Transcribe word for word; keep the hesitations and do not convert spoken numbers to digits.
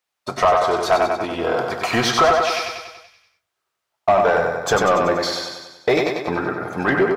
to try to attempt the, uh, the Q scratch on the Terminal Mix eight from, from Redo.